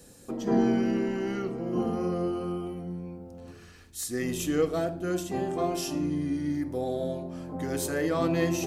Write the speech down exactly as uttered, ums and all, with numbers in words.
Sécherat de chirachibon, que c'est en échec.